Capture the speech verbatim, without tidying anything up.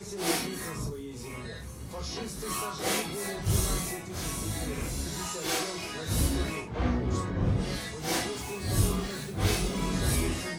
на своей земле. Фашисты сожгли более двенадцати тысяч детей, пятьдесят лет на территории Покровского.